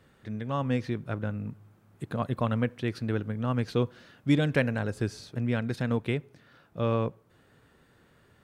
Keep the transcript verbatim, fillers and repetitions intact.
In economics, I've done eco- econometrics and development economics. So we run trend analysis and we understand, okay, uh,